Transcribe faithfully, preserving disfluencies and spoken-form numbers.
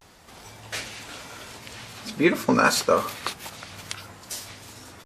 It's a beautiful nest though.